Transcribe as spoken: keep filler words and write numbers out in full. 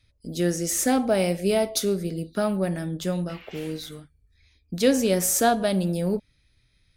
Jozi saba ya viatu vilipangwa na mjomba kuuzwa. Jozi ya saba ni nyeupe